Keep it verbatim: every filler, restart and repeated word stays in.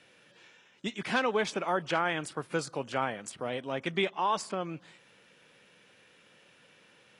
You, you kind of wish that our giants were physical giants, right? Like, it'd be awesome